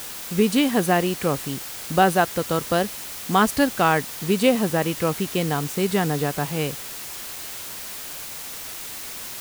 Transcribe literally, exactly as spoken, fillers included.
विजय Hazare trophy बाज़ाब्ता तौर पर master card विजय Hazare trophy के नाम से जाना जाता है।